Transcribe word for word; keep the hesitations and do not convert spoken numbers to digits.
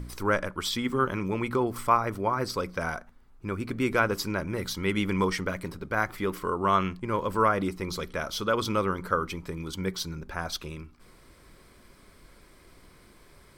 threat at receiver. And when we go five wides like that, you know, he could be a guy that's in that mix, maybe even motion back into the backfield for a run, you know, a variety of things like that. So that was another encouraging thing, was Mixon in the pass game.